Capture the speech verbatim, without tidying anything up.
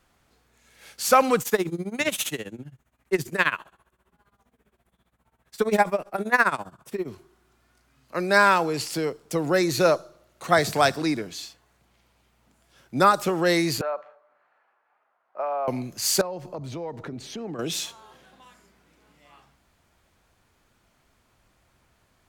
Some would say mission is now. So we have a, a now, too. Our now is to, to raise up Christ-like leaders, not to raise up um, self-absorbed consumers,